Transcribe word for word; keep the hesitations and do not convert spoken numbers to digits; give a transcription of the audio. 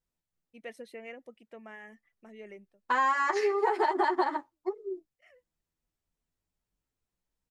Mi persuasión era un poquito más, más violento. Ah,